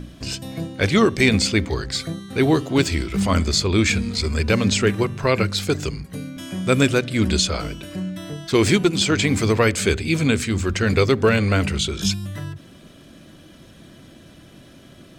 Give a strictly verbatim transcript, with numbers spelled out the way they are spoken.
At European Sleepworks, they work with you to find the solutions and they demonstrate what products fit them. Then they let you decide. So if you've been searching for the right fit, even if you've returned other brand mattresses,